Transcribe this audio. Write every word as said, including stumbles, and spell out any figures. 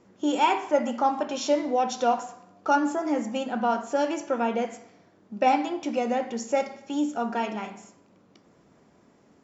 He adds that the competition watchdog's concern has been about service providers banding together to set fees or guidelines.